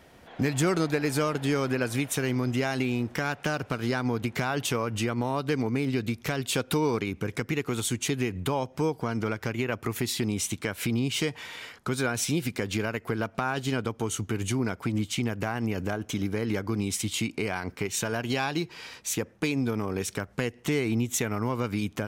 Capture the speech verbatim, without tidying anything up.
Nel giorno dell'esordio della Svizzera ai mondiali in Qatar parliamo di calcio, oggi a Modena, o meglio di calciatori, per capire cosa succede dopo, quando la carriera professionistica finisce, cosa significa girare quella pagina dopo super giù una quindicina d'anni ad alti livelli agonistici e anche salariali. Si appendono le scarpette e inizia una nuova vita